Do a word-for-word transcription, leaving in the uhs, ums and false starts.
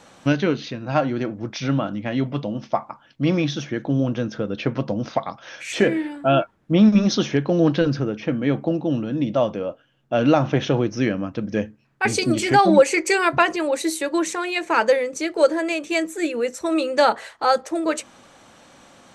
那就显得他有点无知嘛。你看又不懂法，明明是学公共政策的却不懂法，却呃明明是学公共政策的却没有公共伦理道德，呃浪费社会资源嘛，对不对？而且你知道我是正儿八经我是学过商业法的人，结果他那天自以为聪明的呃通过